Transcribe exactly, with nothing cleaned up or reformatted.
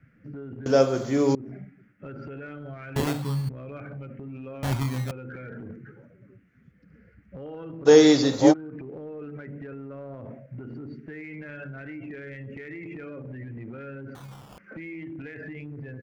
Beloved youth, Assalamu alaikum wa rahmatullahi wa barakatuh. All praise is due to Almighty Allah, the sustainer, nourisher and cherisher of the universe. Peace, blessings and